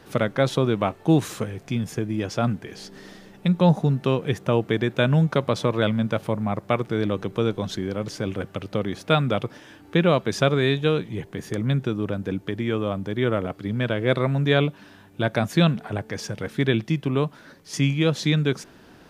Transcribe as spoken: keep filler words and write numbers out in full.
fracaso de Bakuf quince días antes. En conjunto, esta opereta nunca pasó realmente a formar parte de lo que puede considerarse el repertorio estándar, pero a pesar de ello, y especialmente durante el período anterior a la Primera Guerra Mundial, la canción a la que se refiere el título siguió siendo